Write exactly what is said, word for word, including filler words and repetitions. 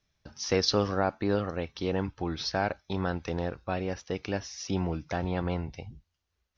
Accesos rápidos requieren pulsar y mantener varias teclas simultáneamente.